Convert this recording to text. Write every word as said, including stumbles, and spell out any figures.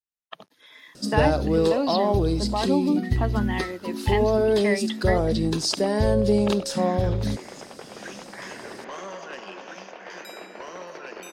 That will always keep has a narrative forest guardian standing tall.